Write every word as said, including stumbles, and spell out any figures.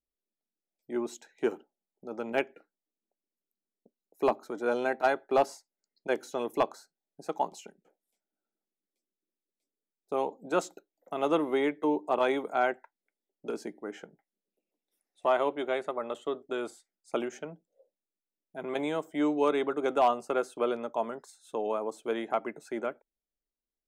used here, that the net flux, which is L net I plus the external flux, is a constant. So just another way to arrive at this equation. So I hope you guys have understood this solution, and many of you were able to get the answer as well in the comments. So I was very happy to see that.